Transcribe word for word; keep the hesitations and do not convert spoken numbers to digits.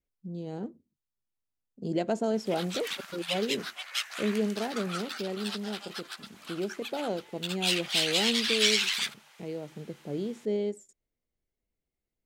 Ya. ¿Y le ha pasado eso antes? Porque igual es bien raro, ¿no? Que alguien tenga, porque que yo sepa, por mí ha viajado antes, ha ido a bastantes países.